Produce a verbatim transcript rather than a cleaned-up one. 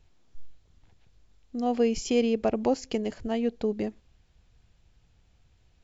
новые серии барбоскиных на ютубе